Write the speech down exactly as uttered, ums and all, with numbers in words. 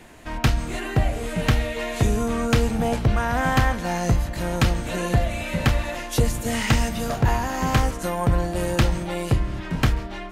You would make my life complete just to have your eyes on a little